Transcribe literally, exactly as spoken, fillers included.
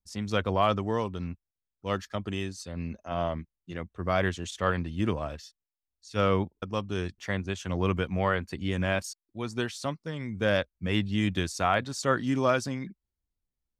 seems like a lot of the world and large companies and, um, you know, providers are starting to utilize. So I'd love to transition a little bit more into E N S. Was there something that made you decide to start utilizing